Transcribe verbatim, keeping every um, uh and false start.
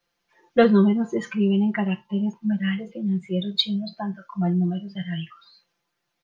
Los números se escriben en caracteres numerales financieros chinos tanto como en números arábigos.